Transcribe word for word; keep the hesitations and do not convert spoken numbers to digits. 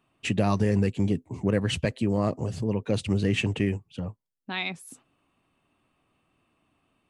you dialed in, they can get whatever spec you want with a little customization too. So nice.